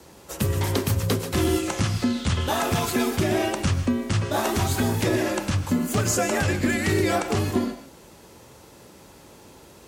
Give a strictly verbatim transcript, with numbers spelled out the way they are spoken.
Vamos Neuquén, vamos Neuquén, con fuerza y alegría.